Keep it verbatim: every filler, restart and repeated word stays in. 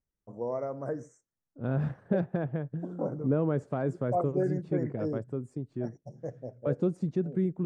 Agora, mas quando Não, mas faz, faz todo fazer sentido, cara. entender. Faz todo sentido. Faz todo sentido, porque,